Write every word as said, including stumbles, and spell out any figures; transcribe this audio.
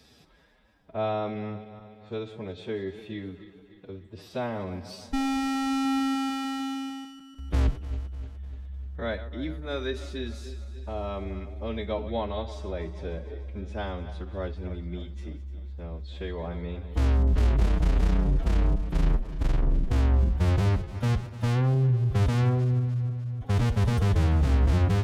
Um, so I just want to show you a few of the sounds. Right, even though this is um, only got one oscillator, it can sound surprisingly meaty. So I'll show you what I mean.